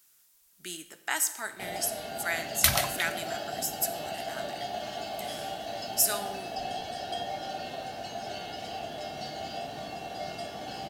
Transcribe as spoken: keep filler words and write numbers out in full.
be the best partners, friends, and family members to one another. So